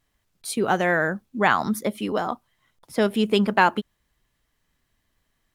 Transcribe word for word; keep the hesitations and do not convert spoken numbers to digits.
to other realms, if you will. So if you think about